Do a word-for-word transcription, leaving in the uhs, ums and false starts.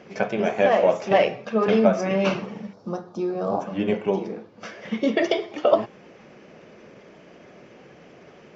cutting my hair for ten, like clothing brand material. Oh, Uniqlo. Uniqlo.